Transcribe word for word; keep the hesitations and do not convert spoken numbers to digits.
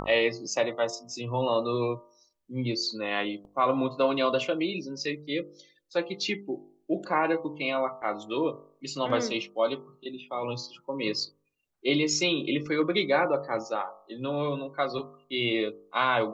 é, a série vai se desenrolando nisso, né? Aí fala muito da união das famílias, não sei o quê. Só que, tipo, o cara com quem ela casou, isso não hum. vai ser spoiler porque eles falam isso de começo. Ele, assim, ele foi obrigado a casar. Ele não, não casou porque, ah, eu